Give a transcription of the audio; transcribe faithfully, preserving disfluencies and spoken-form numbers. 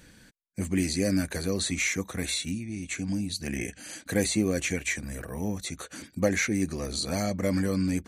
Вблизи она оказалась еще красивее, чем издали. Красиво очерченный ротик, большие глаза, обрамленные